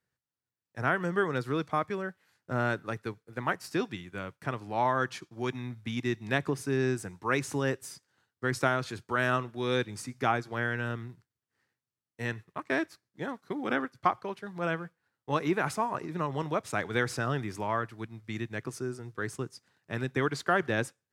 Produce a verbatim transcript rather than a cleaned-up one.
And I remember when it was really popular, uh, like the there might still be the kind of large wooden beaded necklaces and bracelets, very stylish, just brown wood, and you see guys wearing them. And okay, it's, you know, cool, whatever, it's pop culture, whatever. Well, even I saw even on one website where they were selling these large wooden beaded necklaces and bracelets, and that they were described as